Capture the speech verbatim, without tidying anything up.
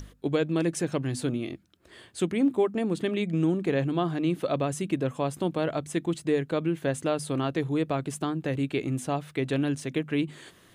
उबैद मलिक से खबरें सुनिए। सुप्रीम कोर्ट ने मुस्लिम लीग नून के रहनुमा हनीफ अब्बासी की दरख्वास्तों पर अब से कुछ देर कबल फैसला सुनाते हुए पाकिस्तान तहरीक इंसाफ के जनरल सेक्रेटरी